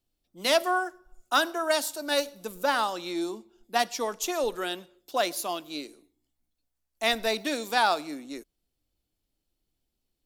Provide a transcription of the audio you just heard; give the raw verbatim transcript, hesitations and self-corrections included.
Never underestimate the value that your children place on you. And they do value you.